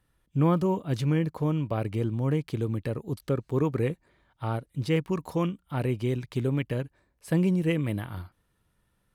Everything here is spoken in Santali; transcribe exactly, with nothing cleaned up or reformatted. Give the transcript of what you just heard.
ᱱᱚᱣᱟ ᱫᱚ ᱟᱡᱢᱮᱨ ᱠᱷᱚᱱ ᱵᱟᱨᱜᱮᱞ ᱢᱚᱲᱮ ᱠᱤᱞᱳᱢᱤᱴᱟᱨ ᱩᱛᱛᱚᱨᱼᱯᱩᱨᱩᱵᱽ ᱨᱮ ᱟᱨ ᱡᱚᱭᱯᱩᱨ ᱠᱷᱚᱱ ᱟᱨᱮᱜᱮᱞ ᱠᱤᱞᱳᱢᱤᱴᱟᱨ ᱥᱟᱹᱜᱤᱧ ᱨᱮ ᱢᱮᱱᱟᱜᱼᱟ ᱾